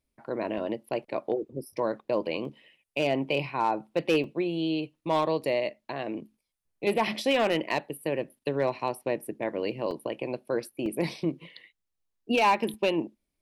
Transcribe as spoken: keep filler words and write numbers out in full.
Sacramento, and it's like an old historic building. And they have, but they remodeled it. Um, it was actually on an episode of The Real Housewives of Beverly Hills, like in the first season. Yeah, because when